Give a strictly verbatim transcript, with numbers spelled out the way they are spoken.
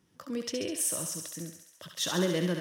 Komitees, also das sind praktisch alle Länder